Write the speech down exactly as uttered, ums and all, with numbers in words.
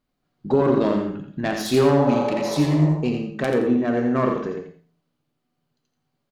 Gordon nació y creció en Carolina del Norte.